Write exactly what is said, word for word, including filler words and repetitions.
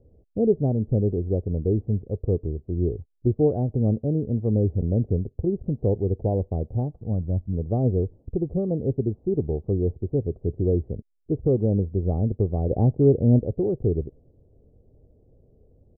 and is not intended as recommendations appropriate for you. Before acting on any information mentioned, please consult with a qualified tax or investment advisor to determine if it is suitable for your specific situation. This program is designed to provide accurate and authoritative